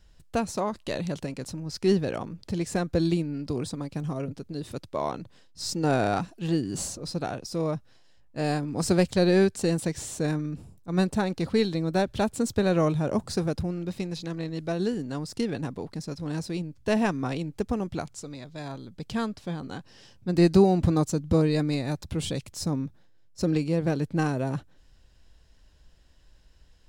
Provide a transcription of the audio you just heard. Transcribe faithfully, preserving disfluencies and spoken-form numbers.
saker helt enkelt som hon skriver om. Till exempel lindor som man kan ha runt ett nyfött barn, snö, ris och sådär. Så, um, och så vecklar det ut sig en slags um, ja, men tankeskildring, och där platsen spelar roll här också, för att hon befinner sig nämligen i Berlin när hon skriver den här boken, så att hon är alltså inte hemma, inte på någon plats som är väl bekant för henne. Men det är då hon på något sätt börjar med ett projekt som, som ligger väldigt nära